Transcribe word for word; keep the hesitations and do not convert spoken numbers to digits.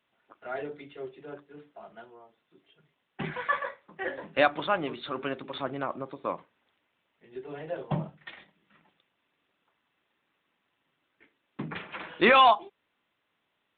Rádio piče, určitě to spadne, já posadně, víš co, úplně to posadně na, na toto. Jenže to nejde, vole. Jo!